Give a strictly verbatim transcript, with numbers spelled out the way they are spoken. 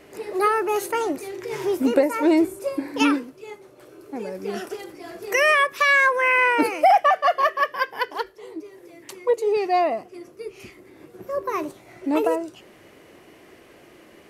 Now we're best friends. We best friends? Yeah. I love you. Girl power! Where'd you hear that at? Nobody. Nobody?